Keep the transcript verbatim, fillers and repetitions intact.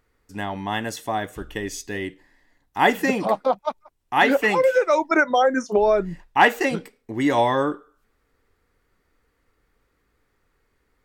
Now minus five for K-State. I think. I think. How did it open at minus one? I think we are.